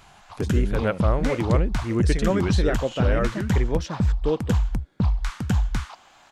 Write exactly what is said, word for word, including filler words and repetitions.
Γιατί I found what he wanted. He would continue. Συγγνώμη που σε διακόπτα, αλλά είναι ακριβώς αυτό το